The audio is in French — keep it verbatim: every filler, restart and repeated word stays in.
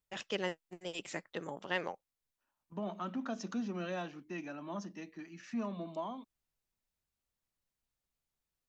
vers quelle année exactement, vraiment? Bon, en tout cas, ce que j'aimerais ajouter également, c'était qu'il fut un moment